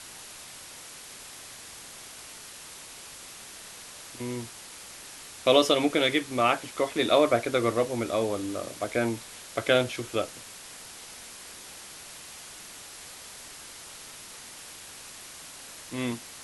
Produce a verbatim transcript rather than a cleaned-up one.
مم. خلاص انا ممكن اجيب معاك الكحلي الاول، بعد كده اجربهم الاول، بعد كده بعد كده نشوف ده. امم